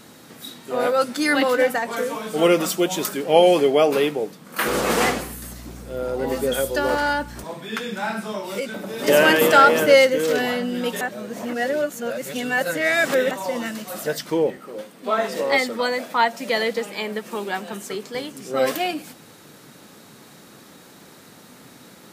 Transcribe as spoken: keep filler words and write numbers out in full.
Or well, gear like motors, actually. And what do the switches do? Oh, they're well labeled. Yes. Uh, let me get have stop. a look. It, this yeah, one yeah, stops yeah, it, this good. one makes it looking better, so this came out there, but faster and that makes it. That's cool. That's awesome. And one and five together just end the program completely. Right. Okay.